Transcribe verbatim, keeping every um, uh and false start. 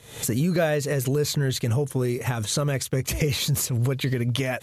so that you guys as listeners can hopefully have some expectations of what you're going to get